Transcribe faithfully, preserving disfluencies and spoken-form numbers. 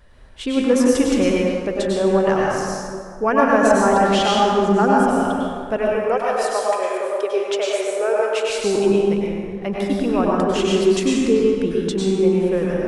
She would listen to Ted, but to no one else. One of us might have shouted his lungs out, but it would not have stopped her from giving chase the moment she saw anything, and keeping on till she was too dead beat to move any further.